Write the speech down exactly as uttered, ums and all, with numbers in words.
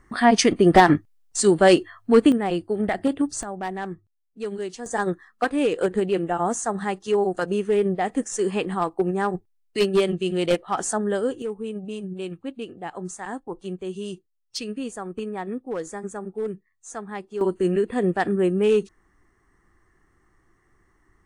khai chuyện tình cảm. Dù vậy, mối tình này cũng đã kết thúc sau ba năm. Nhiều người cho rằng có thể ở thời điểm đó Song Hye Kyo và Bivin đã thực sự hẹn hò cùng nhau. Tuy nhiên vì người đẹp họ Song lỡ yêu Hyun Bin nên quyết định đá ông xã của Kim Tae Hee. Chính vì dòng tin nhắn của Jang Jong Gun, Song Hye Kyo từ nữ thần vạn người mê